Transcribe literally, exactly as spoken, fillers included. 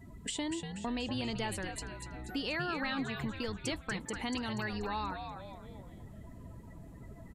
ocean, or maybe in a desert. The air around you can feel different depending on where you are.